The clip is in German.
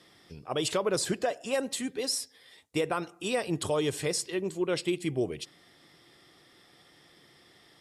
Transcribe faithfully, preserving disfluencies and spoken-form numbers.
Aber ich glaube, dass Hütter eher ein Typ ist, der dann eher in Treue fest irgendwo da steht wie Bobic.